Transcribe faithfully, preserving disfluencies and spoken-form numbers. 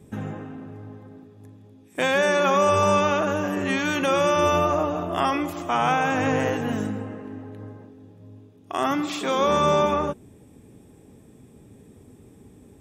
Hey Lord, you know I'm fighting, I'm sure.